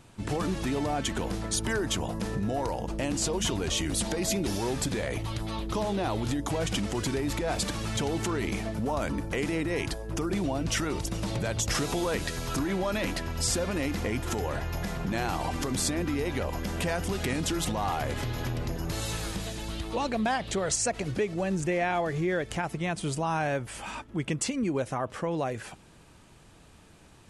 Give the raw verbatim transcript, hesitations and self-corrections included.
Important theological, spiritual, moral, and social issues facing the world today. Call now with your question for today's guest. Toll free, one eight eight eight, three one, truth. That's eight eight eight, three one eight, seven eight eight four. Now, from San Diego, Catholic Answers Live. Welcome back to our second Big Wednesday hour here at Catholic Answers Live. We continue with our pro-life